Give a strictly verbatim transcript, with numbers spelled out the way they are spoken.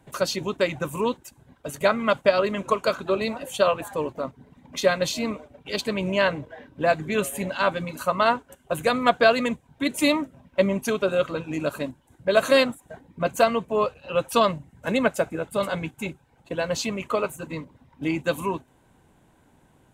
את חשיבות ההידברות, אז גם אם הפערים הם כל כך גדולים, אפשר לפתור אותם. כשאנשים יש להם עניין להגביר שנאה ומלחמה, אז גם אם הפערים הם פיצים, הם ימצאו את הדרך להילחם. ולכן מצאנו פה רצון, אני מצאתי רצון אמיתי של אנשים מכל הצדדים להידברות,